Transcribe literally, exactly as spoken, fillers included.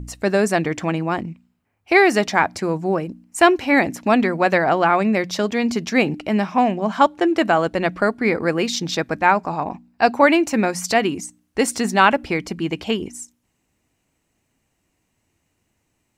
for those under twenty-one. Here is a trap to avoid. Some parents wonder whether allowing their children to drink in the home will help them develop an appropriate relationship with alcohol. According to most studies, this does not appear to be the case.